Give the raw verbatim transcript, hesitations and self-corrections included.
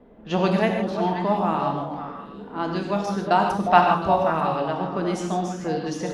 Je regrette qu'on soit encore à, à devoir se battre par rapport à la reconnaissance de certains